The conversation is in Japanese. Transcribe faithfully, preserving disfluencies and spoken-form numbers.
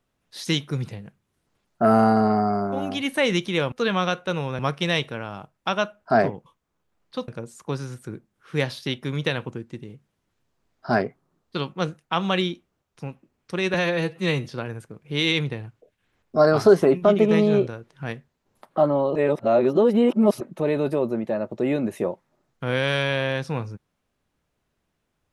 していくみたいな。損切ありさえできれば、元で曲がったのを負けないから、上がっ、あ、はい、そう、ちょっとなんか少しずつ増やしていくみたいなことを言ってて、はい。ちょっと、まず、あんまり、その、トレーダーやってないんで、ちょっとあれなんですけど、へえ、みたいな。まあでもあ、そうですね、一般損切りが大事なん的に、だって。はい。あの、えー同時にもトレード上手みたいなこと言うんですよ。へえ、そうなんですね。